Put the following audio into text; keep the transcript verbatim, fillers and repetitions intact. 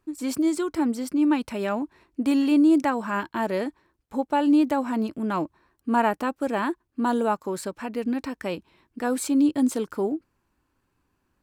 जिस्निजौ थामजिस्नि मायथाइयाव दिल्लीनि दावहा आरो भ'पालनि दावहानि उनाव, माराठाफोरा मालवाखौ सोफादेरनो थाखाय गावसिनि ओनसोलखौ